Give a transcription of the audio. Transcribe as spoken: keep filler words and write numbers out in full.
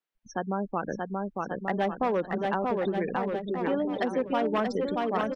said my father, said my father, and I followed, and I followed, and I was feeling as if I wanted to cry.